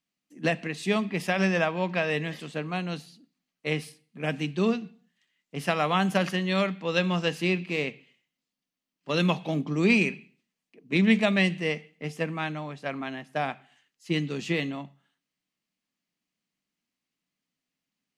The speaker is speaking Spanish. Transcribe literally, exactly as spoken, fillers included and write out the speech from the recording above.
la expresión que sale de la boca de nuestros hermanos es gratitud, es alabanza al Señor. Podemos decir que, podemos concluir que bíblicamente este hermano o esta hermana está siendo lleno